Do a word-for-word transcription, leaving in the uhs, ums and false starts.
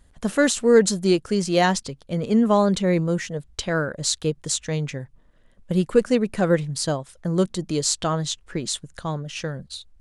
At the first words of the ecclesiastic, an involuntary motion of terror escaped the stranger, but he quickly recovered himself and looked at the astonished priest with calm assurance.